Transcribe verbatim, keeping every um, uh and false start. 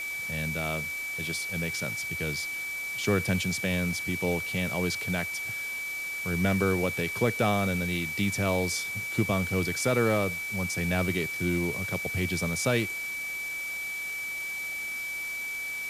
And uh, it just, it makes sense because short attention spans, people can't always connect, remember what they clicked on, and they need details, coupon codes, et cetera. Once they navigate through a couple pages on the site.